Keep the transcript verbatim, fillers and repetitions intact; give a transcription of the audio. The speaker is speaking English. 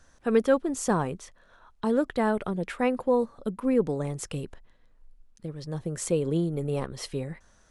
From its open sides, I looked out on a tranquil, agreeable landscape. There was nothing saline in the atmosphere.